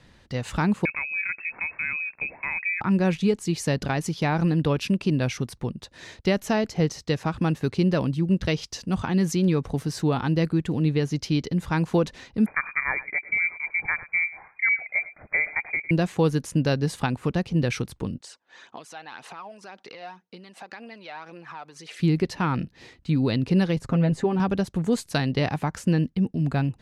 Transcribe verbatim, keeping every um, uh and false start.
Der Frankfurter engagiert sich seit dreißig Jahren im Deutschen Kinderschutzbund. Derzeit hält der Fachmann für Kinder- und Jugendrecht noch eine Seniorprofessur an der Goethe-Universität in Frankfurt im der Vorsitzender des Frankfurter Kinderschutzbunds. Aus seiner Erfahrung sagt er, in den vergangenen Jahren habe sich viel getan. Die U N-Kinderrechtskonvention habe das Bewusstsein der Erwachsenen im Umgang